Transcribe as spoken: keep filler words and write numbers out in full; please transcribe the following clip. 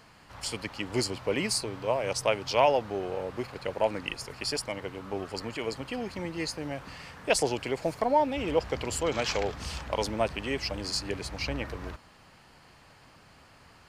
все-таки вызвать полицию, да, и оставить жалобу об их противоправных действиях. Естественно, я был возмутил, возмутил их действиями. Я сложил телефон в карман и легкой трусой начал разминать людей, потому что они засиделись в машине. Как бы.